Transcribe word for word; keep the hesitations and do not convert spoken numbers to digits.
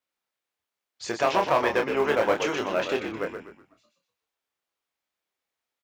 Cet argent permet d'améliorer la voiture et d'en acheter de nouvelles.